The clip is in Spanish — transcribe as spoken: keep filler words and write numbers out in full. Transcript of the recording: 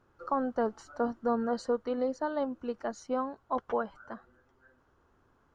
Contextos donde se utiliza la implicación opuesta.